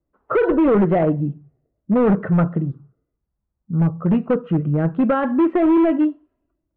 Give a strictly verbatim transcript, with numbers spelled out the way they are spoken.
खुद भी उड़ जाएगी। मूर्ख मकड़ी। मकड़ी को चिड़िया की बात भी सही लगी।